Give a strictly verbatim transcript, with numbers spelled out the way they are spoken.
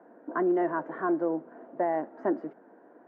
and you know how to handle their sense of